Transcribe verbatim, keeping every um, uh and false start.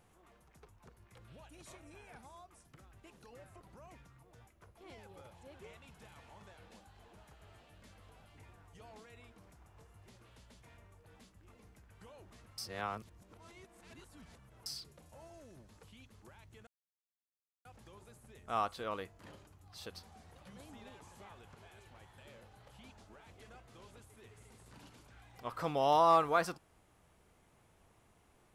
What? Dish it here, Holmes. They're going for broke. Can Never you dig it? Any doubt on that one. Y'all ready? Go. Sehr. Ah, too early. Shit. Oh, come on. Why is it?